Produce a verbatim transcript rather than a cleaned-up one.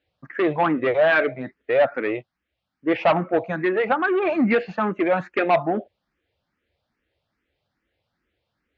os feijões de herbe, etcétera, aí, deixava um pouquinho a desejar, mas em dia, se você não tiver um esquema bom,